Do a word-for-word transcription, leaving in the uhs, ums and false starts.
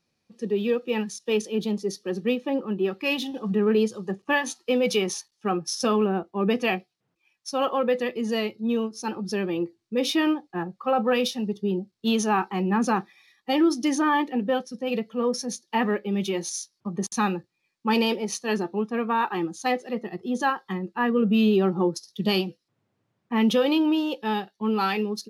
to the European Space Agency's press briefing on the occasion of the release of the first images from Solar Orbiter. Solar Orbiter is a new sun-observing mission, a collaboration between E S A and NASA, and it was designed and built to take the closest ever images of the sun. My name is Tereza Poltarová. I'm a science editor at E S A, and I will be your host today. And joining me uh, online, most